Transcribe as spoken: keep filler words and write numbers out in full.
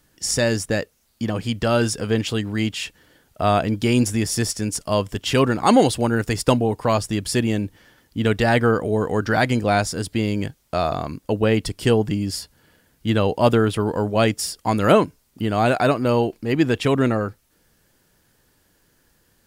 says that, you know, he does eventually reach uh, and gains the assistance of the children. I'm almost wondering if they stumble across the obsidian, you know, dagger or or dragon glass as being um, a way to kill these, you know, others or, or whites on their own. You know, I, I don't know. Maybe the children are